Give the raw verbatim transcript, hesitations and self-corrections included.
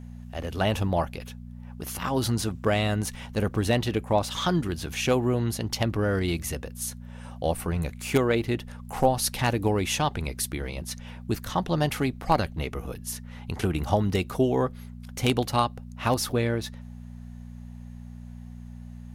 at Atlanta Market, with thousands of brands that are presented across hundreds of showrooms and temporary exhibits, offering a curated, cross-category shopping experience with complementary product neighborhoods, including home decor, tabletop, housewares,